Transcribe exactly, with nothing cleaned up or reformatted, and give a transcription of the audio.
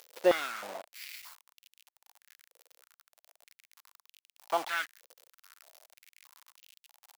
thing. Sometimes